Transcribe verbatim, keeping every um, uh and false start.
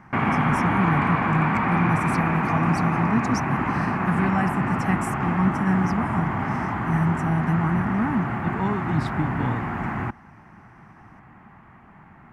So you know, people wouldn't necessarily call themselves religious, but have realized that the texts belong to them as well, and uh, they want to learn. Like all of these people